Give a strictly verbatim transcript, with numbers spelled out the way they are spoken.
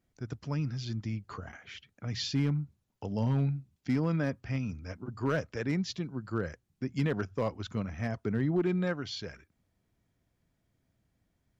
that the plane has indeed crashed. And I see him alone, feeling that pain, that regret, that instant regret that you never thought was going to happen, or you would have never said it.